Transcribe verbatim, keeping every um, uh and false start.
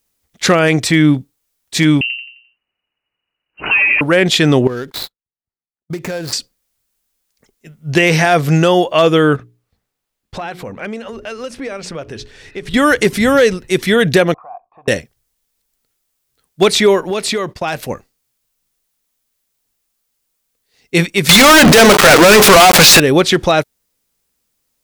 trying to to wrench in the works because they have no other platform. I mean, let's be honest about this. If you're if you're a if you're a Democrat today, what's your what's your platform? If if you're a Democrat running for office today, what's your platform?